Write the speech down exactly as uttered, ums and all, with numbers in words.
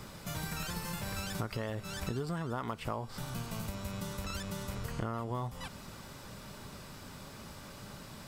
Okay, it doesn't have that much health. Uh, well.